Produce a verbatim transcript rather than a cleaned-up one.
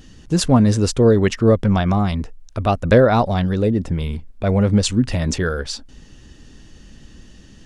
This one is the story which grew up in my mind, about the bear outline related to me by one of Miss Rutan's hearers.